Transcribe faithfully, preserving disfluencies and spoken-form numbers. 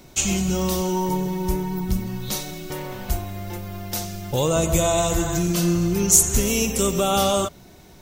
She knows all I gotta do is think about